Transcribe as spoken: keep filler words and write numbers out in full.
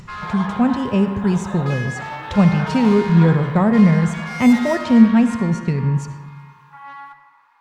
to twenty-eight preschoolers, twenty-two Yoder gardeners, and fourteen high school students